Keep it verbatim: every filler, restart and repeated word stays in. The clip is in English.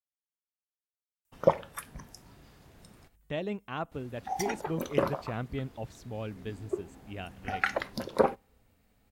Telling Apple that Facebook is the champion of small businesses. Yeah, right.